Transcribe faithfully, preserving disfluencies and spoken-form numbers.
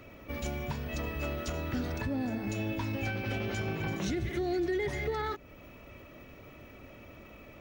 Par toi, je fonde l'espoir.